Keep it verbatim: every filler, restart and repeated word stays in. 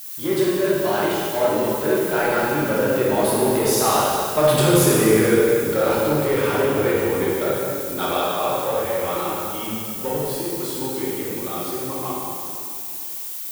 یہ جنگل بارش اور مختلف کائناتی بدلتے موسموں کے ساتھ پتجھڑ سے لے کر درختوں کے ہرے بھرے ہونے تک نباتات اور حیوانات کی بہت سی قسموں کے لیے مناسب مقام